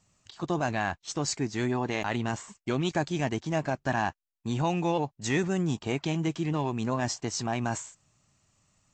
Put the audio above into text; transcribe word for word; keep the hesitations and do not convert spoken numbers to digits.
書き言葉が等しく重要であります。読み書きができなかったら、日本語を十分に経験できるのを見逃してしまいます。